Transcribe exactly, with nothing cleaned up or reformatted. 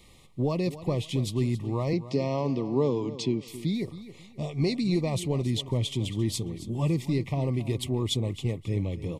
What if questions lead right down the road to fear? Uh, maybe you've asked one of these questions recently. What if the economy gets worse and I can't pay my bill?